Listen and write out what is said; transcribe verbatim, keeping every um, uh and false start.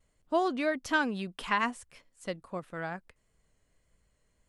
"Hold your tongue, you cask," said Courfeyrac.